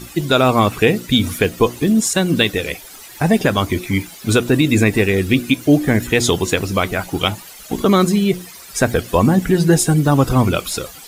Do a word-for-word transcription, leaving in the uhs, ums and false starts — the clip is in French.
dollars en frais, puis vous ne faites pas une scène d'intérêt. Avec la Banque Q, vous obtenez des intérêts élevés et aucun frais sur vos services bancaires courants. Autrement dit, ça fait pas mal plus de scènes dans votre enveloppe, ça.